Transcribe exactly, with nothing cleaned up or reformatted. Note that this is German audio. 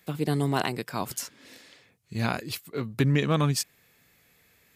Doch wieder normal eingekauft. Ja, ich bin mir immer noch nicht